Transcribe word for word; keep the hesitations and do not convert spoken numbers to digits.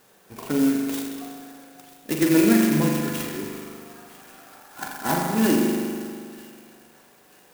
Like in the next month or two, I'm really